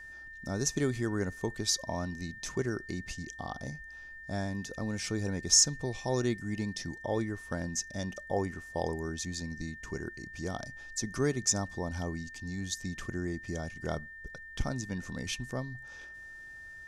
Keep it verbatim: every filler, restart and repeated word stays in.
Now, this video here, we're going to focus on the Twitter A P I, and I'm going to show you how to make a simple holiday greeting to all your friends and all your followers using the Twitter A P I. It's a great example on how you can use the Twitter A P I to grab tons of information from.